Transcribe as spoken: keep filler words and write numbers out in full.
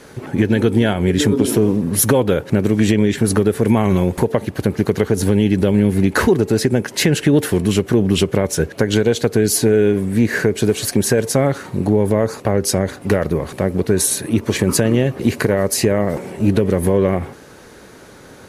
Jednego dnia mieliśmy po prostu zgodę, na drugi dzień mieliśmy zgodę formalną. Chłopaki potem tylko trochę dzwonili do mnie, mówili, kurde, to jest jednak ciężki utwór, dużo prób, dużo pracy. Także reszta to jest w ich przede wszystkim sercach, głowach, palcach, gardłach, tak? Bo to jest ich poświęcenie, ich kreacja, ich dobra wola.